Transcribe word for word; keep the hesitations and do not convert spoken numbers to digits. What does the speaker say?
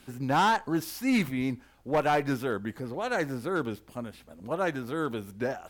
is not receiving what I deserve, because what I deserve is punishment. What I deserve is death.